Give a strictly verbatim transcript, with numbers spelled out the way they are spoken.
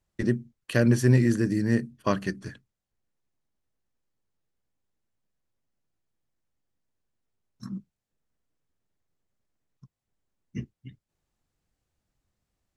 Gidip kendisini izlediğini fark etti.